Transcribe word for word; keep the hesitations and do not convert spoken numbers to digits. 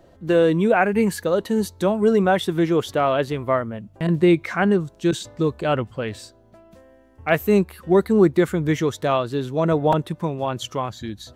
the new editing skeletons don't really match the visual style as the environment, and they kind of just look out of place. I think working with different visual styles is one of one two point one's strong suits.